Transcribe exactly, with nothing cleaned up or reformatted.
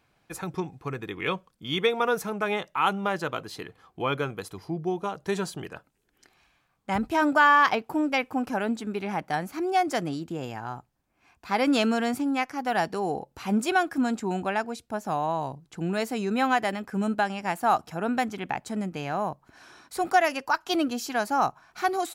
상품 보내드리고요. 이백만 원 상당의 안마자 받으실 월간 베스트 후보가 되셨습니다. 남편과 알콩달콩 결혼 준비를 하던 삼 년 전의 일이에요. 다른 예물은 생략하더라도 반지만큼은 좋은 걸 하고 싶어서 종로에서 유명하다는 금은방에 가서 결혼 반지를 맞췄는데요. 손가락에 꽉 끼는 게 싫어서 한 호수